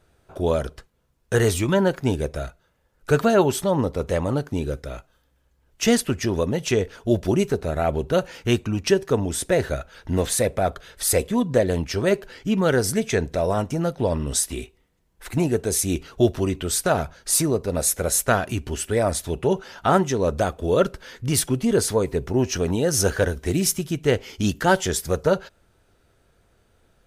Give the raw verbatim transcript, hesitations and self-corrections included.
Куърт. Резюме на книгата. Каква е основната тема на книгата? Често чуваме, че упоритата работа е ключът към успеха, но все пак всеки отделен човек има различен талант и наклонности. В книгата си «Упоритостта, силата на страстта и постоянството» Анджела Дакуърт дискутира своите проучвания за характеристиките и качествата,